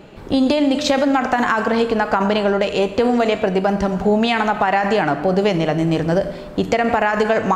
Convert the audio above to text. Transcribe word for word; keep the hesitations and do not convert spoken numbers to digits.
ഇന്ത്യയിൽ നിക്ഷേപം നടത്താൻ ആഗ്രഹിക്കുന്ന കമ്പനികളുടെ ഏറ്റവും വലിയ പ്രതിബന്ധം ഭൂമിയാണെന്ന പരാതിയാണ് പൊതുവെ നിലനിന്നിരുന്നത്. ഇത്തരം പരാതികൾ